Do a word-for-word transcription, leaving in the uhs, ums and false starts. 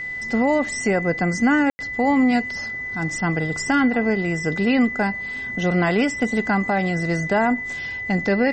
Все об этом знают, помнят. Ансамбль Александровой, Лиза Глинка, журналисты телекомпании «Звезда», эн тэ вэ,